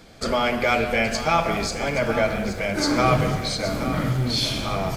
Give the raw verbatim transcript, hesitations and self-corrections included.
Mine got advanced copies. I never got an advanced copy, so uh,